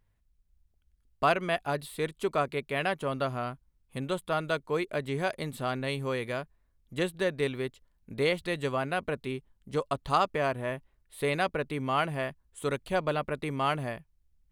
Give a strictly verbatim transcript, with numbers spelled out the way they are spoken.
ਪਰ ਮੈਂ ਅੱਜ ਸਿਰ ਝੁਕਾ ਕੇ ਕਹਿਣਾ ਚਾਹੁੰਦਾ ਹਾਂ, ਹਿੰਦੁਸਤਾਨ ਦਾ ਕੋਈ ਅਜਿਹਾ ਇਨਸਾਨ ਨਹੀਂ ਹੋਏਗਾ, ਜਿਸ ਦੇ ਦਿਲ ਵਿੱਚ ਦੇਸ਼ ਦੇ ਜਵਾਨਾਂ ਪ੍ਰਤੀ ਜੋ ਅਥਾਹ ਪਿਆਰ ਹੈ, ਸੈਨਾ ਪ੍ਰਤੀ ਮਾਣ ਹੈ, ਸੁਰੱਖਿਆ ਬਲਾਂ ਪ੍ਰਤੀ ਮਾਣ ਹੈ।